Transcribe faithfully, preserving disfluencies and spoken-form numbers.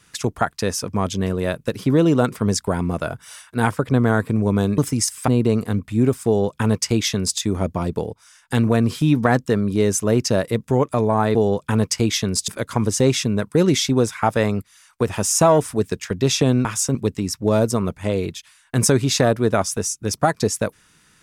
practice of marginalia that he really learnt from his grandmother, an African-American woman with these fascinating and beautiful annotations to her Bible. And when he read them years later, it brought alive annotations to a conversation that really she was having with herself, with the tradition, with these words on the page. And so he shared with us this, this practice that